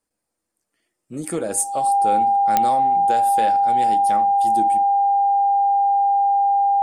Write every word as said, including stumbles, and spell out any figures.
Nicholas Horton, un homme d'affaires américain, vit depuis